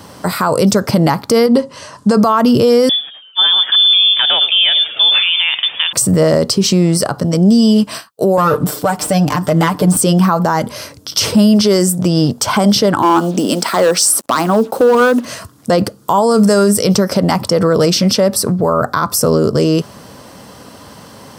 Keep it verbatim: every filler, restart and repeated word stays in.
how interconnected the body is. The tissues up in the knee, or flexing at the neck and seeing how that changes the tension on the entire spinal cord. Like, all of those interconnected relationships were absolutely